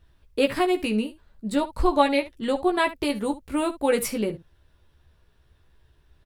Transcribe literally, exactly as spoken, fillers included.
এখানে তিনি যক্ষগনের লোকনাট্যের রূপ প্রয়োগ করেছিলেন।